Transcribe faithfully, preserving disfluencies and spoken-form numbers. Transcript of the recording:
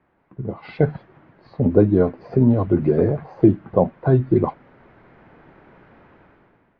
Leurs chefs sont d'ailleurs des seigneurs de guerre, s'étant taillé leur